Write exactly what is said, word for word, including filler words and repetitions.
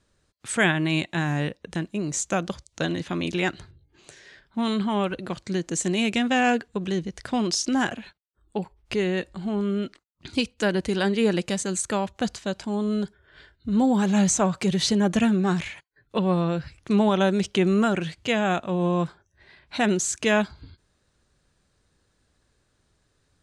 Franny är den yngsta dottern i familjen. Hon har gått lite sin egen väg och blivit konstnär. Och eh, hon hittade till Angelica-sällskapet för att hon målar saker ur sina drömmar. Och målar mycket mörka och hemska